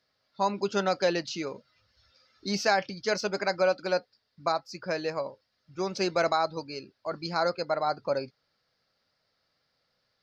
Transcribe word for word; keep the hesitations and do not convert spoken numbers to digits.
हम कुछो न कहले छियो। ईसा टीचर सब एकरा गलत गलत बात सिखैले हो, जोन से ही बर्बाद हो गेल और बिहारों के बर्बाद करे।